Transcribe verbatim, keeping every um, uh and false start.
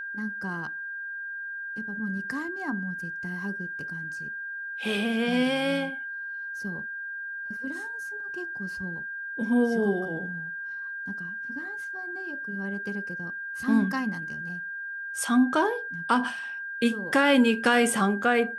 なんかやっぱもうにかいめはもう絶対ハグって感じへなんだよね。え。そう。フランスも結構そう。おすごくお。もう、なんかフランスはね、よく言われてるけど、3うん。回なんだよね。さんかいなんか、あ、1そう。回、にかい、さんかいっ